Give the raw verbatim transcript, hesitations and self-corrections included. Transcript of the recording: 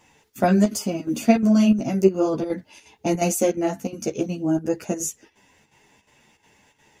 from the tomb, trembling and bewildered, and they said nothing to anyone because